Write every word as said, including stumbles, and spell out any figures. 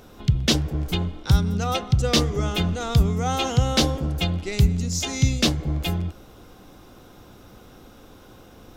I'm not a run around, can't you see?